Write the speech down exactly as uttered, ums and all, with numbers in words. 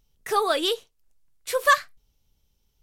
科沃伊，出发！